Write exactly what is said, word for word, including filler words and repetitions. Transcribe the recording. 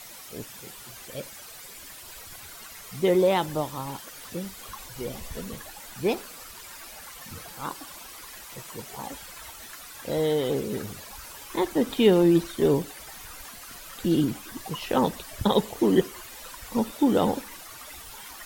de l'herbe rase, verte, verte, euh, un petit ruisseau qui chante en coulant, en coulant,